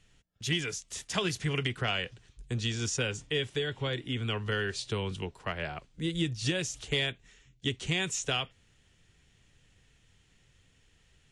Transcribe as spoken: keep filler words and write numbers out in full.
Jesus, t- tell these people to be quiet. And Jesus says, if they're quiet, even the very stones will cry out. You, you just can't, you can't stop